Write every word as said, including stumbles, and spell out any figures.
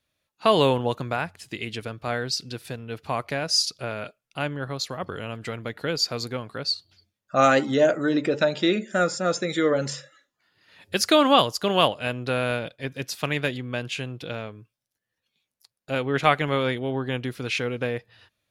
Hello and welcome back to the Age of Empires Definitive Podcast. Uh, I'm your host, Robert, and I'm joined by Chris. How's it going, Chris? Uh, yeah, really good, thank you. How's how's things your end? It's going well. It's going well. And uh, it, it's funny that you mentioned, um, uh, we were talking about like, what we're going to do for the show today.